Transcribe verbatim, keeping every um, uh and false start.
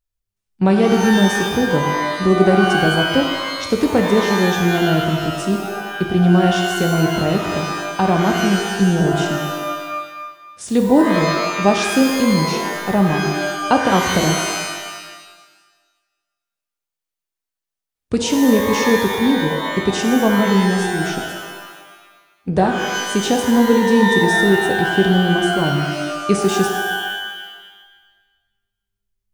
Моя любимая супруга, благодарю тебя за то, что ты поддерживаешь меня на этом пути и принимаешь все мои проекты, ароматные и не очень. С любовью, ваш сын и муж, Роман. От автора. Почему я пишу эту книгу и почему вам надо меня слушать? Да, сейчас много людей интересуется эфирными маслами и существует